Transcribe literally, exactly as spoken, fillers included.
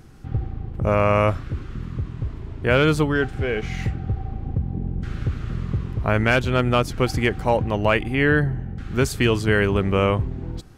Uh... Yeah, that is a weird fish. I imagine I'm not supposed to get caught in the light here. This feels very limbo.